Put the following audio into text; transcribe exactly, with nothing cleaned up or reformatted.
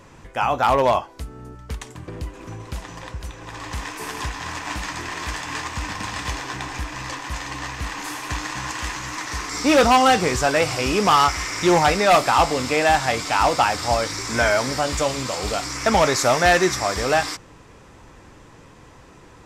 搞一搞咯喎！呢個湯咧，其實你起碼要喺呢個攪拌機咧係攪大概兩分鐘到嘅，因為我哋想咧啲材料咧